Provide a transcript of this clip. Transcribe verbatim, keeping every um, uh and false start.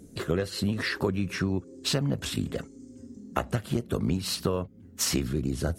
lesních škodičů sem nepřijde. A tak je to místo civilizace